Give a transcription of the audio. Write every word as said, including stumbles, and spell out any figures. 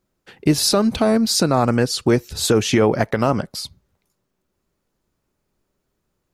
is sometimes synonymous with socioeconomics.